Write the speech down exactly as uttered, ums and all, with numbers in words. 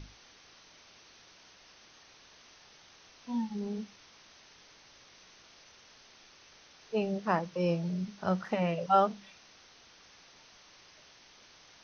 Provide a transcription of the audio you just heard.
อืมจริงค่ะจริงโอเคแล้ว